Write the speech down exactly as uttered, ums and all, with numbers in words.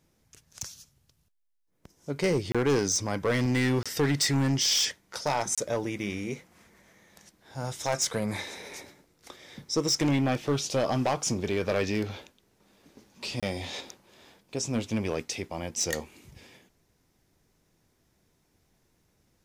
Okay, here it is, my brand new thirty-two inch class L E D uh, flat screen. So this is going to be my first uh, unboxing video that I do. Okay, I'm guessing there's going to be like tape on it, so